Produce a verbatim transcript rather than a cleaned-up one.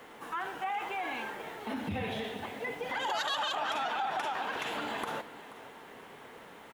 I'm begging. I'm begging.